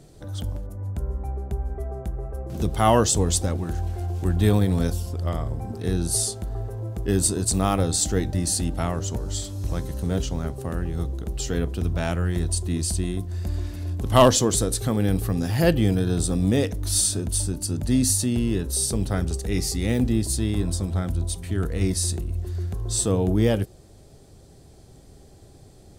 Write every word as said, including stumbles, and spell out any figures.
Next one. The power source that we're we're dealing with um, is is it's not a straight D C power source like a conventional amplifier. You hook straight up to the battery, it's D C. The power source that's coming in from the head unit is a mix. It's it's a D C. It's sometimes it's A C and D C, and sometimes it's pure A C. So we had to